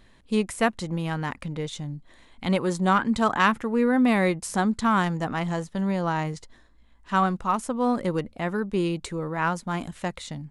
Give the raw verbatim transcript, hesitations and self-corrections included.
He accepted me on that condition, and it was not until after we were married some time that my husband realized how impossible it would ever be to arouse my affection.